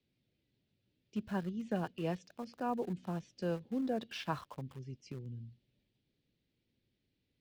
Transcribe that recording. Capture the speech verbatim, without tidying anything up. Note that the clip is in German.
Die Pariser Erstausgabe umfasste hundert Schachkompositionen.